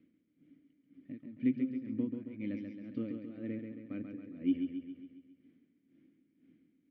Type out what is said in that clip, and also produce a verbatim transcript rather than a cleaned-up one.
El conflicto desemboca en el asesinato del padre por parte de la hija.